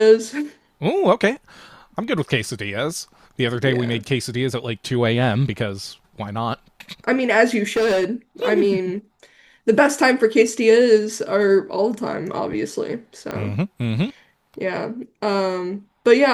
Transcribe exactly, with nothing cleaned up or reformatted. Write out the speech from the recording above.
Oh, okay. I'm good with quesadillas. The other day yeah. we made quesadillas at like two a.m. because why not? I mean, as you should. I mean, the best time for quesadillas are all the time, obviously. So, mm-hmm, mm-hmm. yeah. Um, but yeah,